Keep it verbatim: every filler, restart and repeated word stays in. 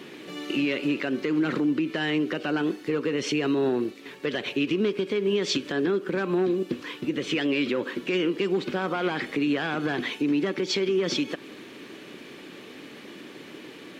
Y, y canté una rumbita en catalán, creo que decíamos, ¿verdad? Y dime qué tenía Gitano Ramón, y decían ellos, que, que gustaba a las criadas, y mira qué sería Gitano.